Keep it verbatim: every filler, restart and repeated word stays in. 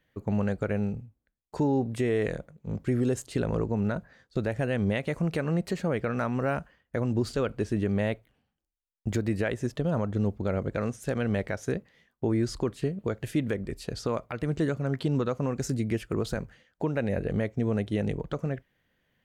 এরকম মনে করেন খুব যে প্রিভিলেজ ছিলাম ওরকম না। সো দেখা যায় ম্যাক এখন কেন নিচ্ছে সবাই, কারণ আমরা এখন বুঝতে পারতেছি যে ম্যাক যদি যায় সিস্টেমে আমার জন্য উপকার হবে, কারণ স্যামের ম্যাক আছে, ও ইউজ করছে, ও একটা ফিডব্যাক দিচ্ছে। সো আলটিমেটলি যখন আমি কিনবো তখন ওর কাছে জিজ্ঞেস করবো স্যাম কোনটা নেওয়া যায়, ম্যাক নিবো না কি নিবো, তখন